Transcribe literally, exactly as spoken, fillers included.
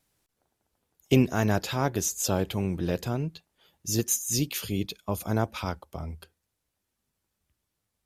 In einer Tageszeitung blätternd sitzt Siegfried auf einer Parkbank.